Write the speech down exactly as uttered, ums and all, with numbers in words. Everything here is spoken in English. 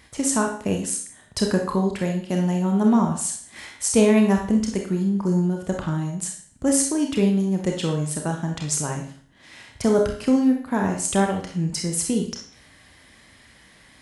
His hot face, took a cool drink, and lay on the moss, staring up into the green gloom of the pines, blissfully dreaming of the joys of a hunter's life, till a peculiar cry startled him to his feet.